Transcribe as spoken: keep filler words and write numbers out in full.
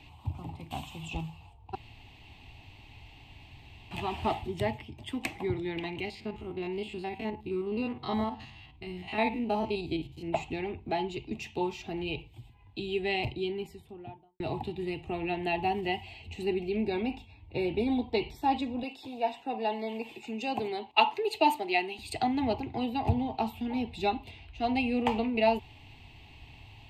Bakalım, tekrar çözeceğim. Kafam patlayacak. Çok yoruluyorum ben. Gerçekten problemleri çözerken yoruluyorum ama e, her gün daha da iyi geliştiğini düşünüyorum. Bence üç boş, hani iyi ve yeni nesil sorulardan ve orta düzey problemlerden de çözebildiğimi görmek e, beni mutlu etti. Sadece buradaki yaş problemlerindeki üçüncü adımı aklım hiç basmadı, yani hiç anlamadım. O yüzden onu az sonra yapacağım. Şu anda yoruldum biraz.